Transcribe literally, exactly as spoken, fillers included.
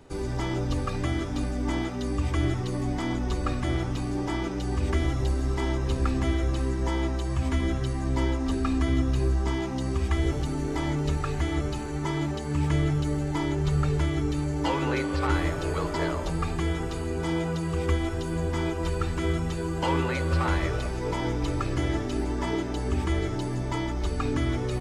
Only time.